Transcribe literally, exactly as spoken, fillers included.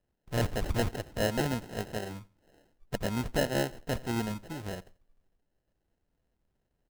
Rest der Grund ist der Meningsäußerung, aber nicht der Rest, dass du ihnen zuhört.